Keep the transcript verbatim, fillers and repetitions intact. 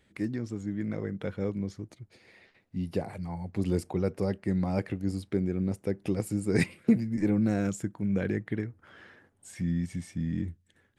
pequeños, así bien aventajados nosotros. Y ya, no, pues la escuela toda quemada, creo que suspendieron hasta clases ahí. Era una secundaria, creo. Sí, sí, sí.